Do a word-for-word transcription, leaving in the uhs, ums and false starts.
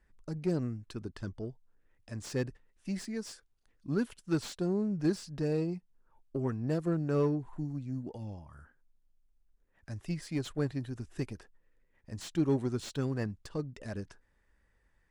again to the temple, and said, Theseus, lift the stone this day, or never know who you are. And Theseus went into the thicket, and stood over the stone, and tugged at it.